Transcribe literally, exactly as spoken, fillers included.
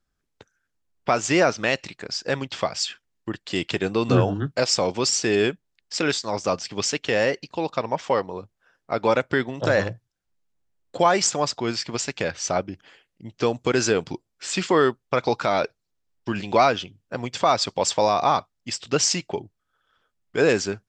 Fazer as métricas é muito fácil, porque, querendo ou não, Uhum. é só você selecionar os dados que você quer e colocar numa fórmula. Agora a pergunta é, Aham. quais são as coisas que você quer, sabe? Então, por exemplo, se for para colocar por linguagem, é muito fácil. Eu posso falar, ah, estuda S Q L. Beleza.